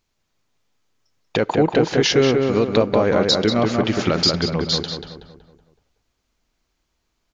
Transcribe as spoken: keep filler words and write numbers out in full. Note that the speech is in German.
Der Kot der Fische wird dabei als Dünger für die Pflanzen genutzt.